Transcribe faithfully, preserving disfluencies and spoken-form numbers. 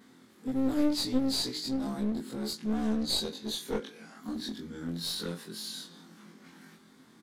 In nineteen sixty-nine, the first man set his foot onto the moon's surface.